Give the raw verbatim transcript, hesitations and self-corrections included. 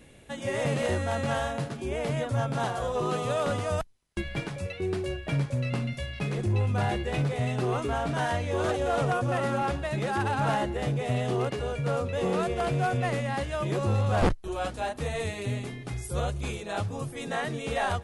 Yeah, mama, yeah, mama, oh yo yo. Ekumba tenge, oh mama, yo yo. Ekumba tenge, oh totombe, oh totombe ya yo. Ekumba tuakate, soki na kufinani ya.